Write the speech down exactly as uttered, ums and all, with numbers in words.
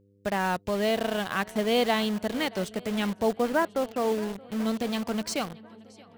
para poder acceder a internet os que teñan poucos datos ou non teñan conexión.